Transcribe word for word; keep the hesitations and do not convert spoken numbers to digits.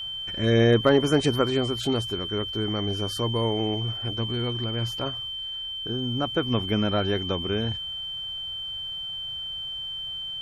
Panie prezydencie, dwa tysiące trzynasty rok, rok, który mamy za sobą, dobry rok dla miasta? Na pewno w generaliach dobry.